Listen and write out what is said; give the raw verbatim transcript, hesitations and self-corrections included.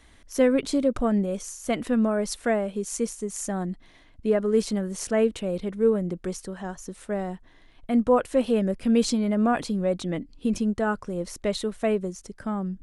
Sir Richard upon this sent for Maurice Frere, his sister's son. The abolition of the slave trade had ruined the Bristol house of Frere, and bought for him a commission in a marching regiment, hinting darkly of special favours to come.